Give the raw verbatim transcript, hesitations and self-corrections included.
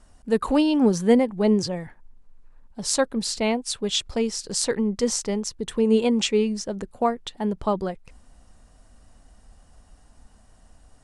The Queen was then at Windsor, a circumstance which placed a certain distance between the intrigues of the court and the public.